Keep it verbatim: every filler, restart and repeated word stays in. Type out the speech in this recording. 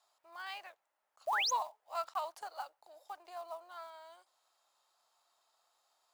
ไม่แต่เขาบอกว่าเขาจะรักกูคนเดียวแล้วนะ